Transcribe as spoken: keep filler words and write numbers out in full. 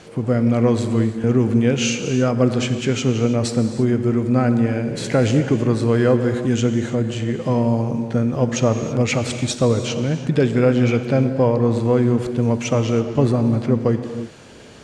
Wpływają na rozwój również. Ja bardzo się cieszę, że następuje wyrównanie wskaźników rozwojowych, jeżeli chodzi o ten obszar warszawski stołeczny. Widać wyraźnie, że tempo rozwoju w tym obszarze poza metropolią